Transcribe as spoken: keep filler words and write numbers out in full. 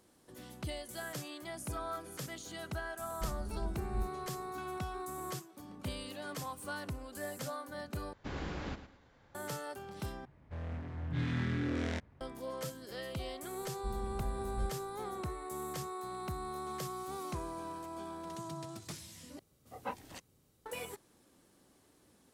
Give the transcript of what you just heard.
که زمین ساز بشه برازون گیر ما فرموده گام دو قلعه نور